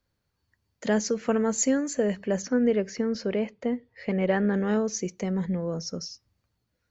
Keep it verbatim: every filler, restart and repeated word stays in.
Tras su formación se desplazó en dirección sureste, generando nuevos sistemas nubosos.